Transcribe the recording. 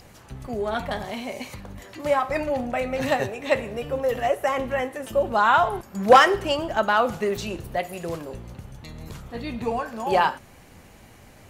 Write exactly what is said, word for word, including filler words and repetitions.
कुआं कहाँ है? मैं यहाँ पे मुंबई में घर नहीं खरीदने को मिल रहा है, San Francisco. Wow. One thing about Diljit that we don't know. That you don't know? Yeah.